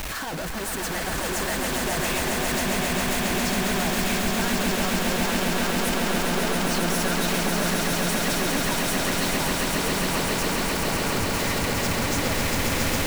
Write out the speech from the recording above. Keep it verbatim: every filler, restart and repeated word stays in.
hub of places where the places are together.